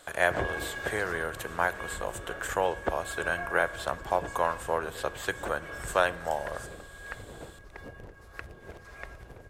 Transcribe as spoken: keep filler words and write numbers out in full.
Apple is superior to Microsoft, the troll paused and grabbed some popcorn for the subsequent Flame More.